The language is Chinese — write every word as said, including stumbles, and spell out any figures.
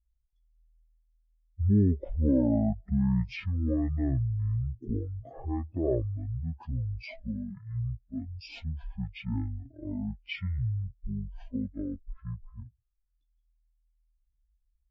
默克尔对境外难民广开大门的政策因本次事件而进一步受到批评。